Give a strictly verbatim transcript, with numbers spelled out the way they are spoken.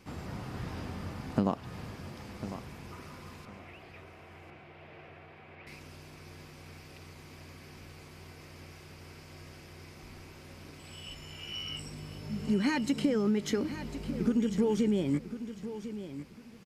A lot. A lot. You had to kill Mitchell. You couldn't have brought him in.